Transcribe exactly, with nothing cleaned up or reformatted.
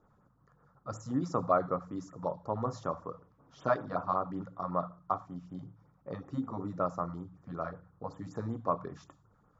A series of biographies about Thomas Shelford, Shaikh Yahya bin Ahmad Afifi, and P. Govindasamy Pillai was recently published.